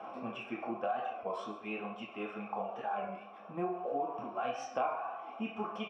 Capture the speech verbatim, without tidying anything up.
Com dificuldade posso ver onde devo encontrar-me. Meu corpo lá está. E por que